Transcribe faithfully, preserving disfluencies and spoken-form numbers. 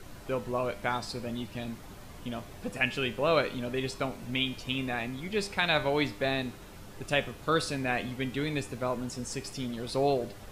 they'll blow it faster than you can, you know, potentially blow it. You know, they just don't maintain that. And you just kind of have always been the type of person that you've been doing this development since sixteen years old.